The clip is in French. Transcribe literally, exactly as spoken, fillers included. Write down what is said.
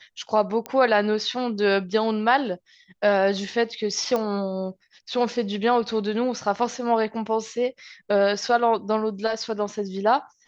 Je crois beaucoup à la notion de bien ou de mal, euh, du fait que si on, si on fait du bien autour de nous, on sera forcément récompensé, euh, soit dans dans l'au-delà, soit dans cette vie-là.